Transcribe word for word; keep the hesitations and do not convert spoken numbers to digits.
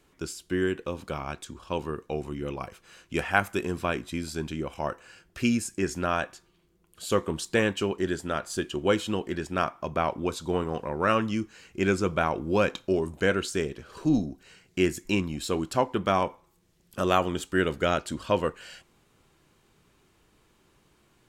the Spirit of God to hover over your life. You have to invite Jesus into your heart. Peace is not circumstantial. It is not situational. It is not about what's going on around you. It is about what, or better said, who is in you. So we talked about allowing the Spirit of God to hover.